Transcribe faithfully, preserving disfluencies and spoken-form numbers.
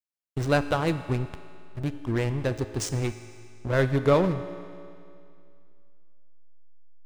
His left eye winked, and he grinned as if to say, "Where are you going?"